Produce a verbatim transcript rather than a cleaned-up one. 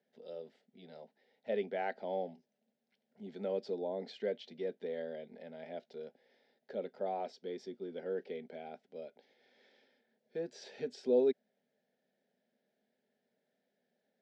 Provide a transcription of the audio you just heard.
of, you know, heading back home, even though it's a long stretch to get there, and, and I have to cut across basically the hurricane path, but it's, it's slowly